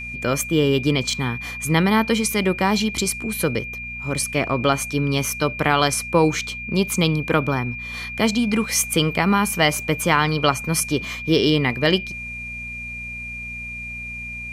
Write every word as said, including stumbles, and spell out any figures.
Tost je jedinečná. Znamená to, že se dokáží přizpůsobit. Horské oblasti, město, prales, poušť, nic není problém. Každý druh scinka má své speciální vlastnosti, je i jinak veliký.